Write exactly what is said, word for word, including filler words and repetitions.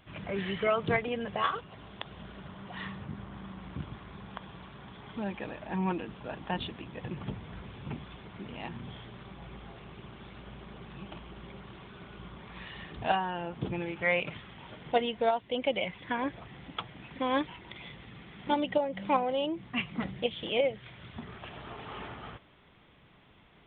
Are you girls ready in the bath? Look at it. I wonder if that, that should be good. Yeah. Uh, it's gonna be great. What do you girls think of this, huh? Huh? Mommy going coning? Yes, she is.